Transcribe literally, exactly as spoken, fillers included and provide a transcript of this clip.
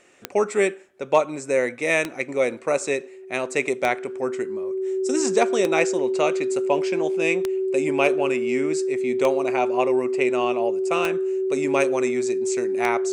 Portrait, the button is there again. I can go ahead and press it and I'll take it back to portrait mode. So this is definitely a nice little touch. It's a functional thing that you might want to use if you don't want to have auto rotate on all the time, but you might want to use it in certain apps.